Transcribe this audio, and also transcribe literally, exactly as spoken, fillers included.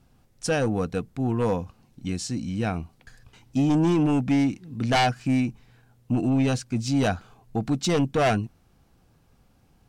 在我的部落也是一样。Ini mubi belahi muuyas kejia， 我不间断